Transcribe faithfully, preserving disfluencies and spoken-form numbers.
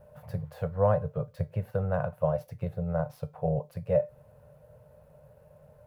to, to write the book, to give them that advice, to give them that support, to get